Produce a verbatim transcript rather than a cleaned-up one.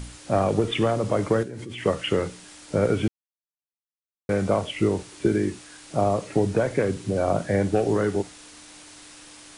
Uh, we're surrounded by great infrastructure, uh, as you know, an industrial city uh, for decades now, and what we're able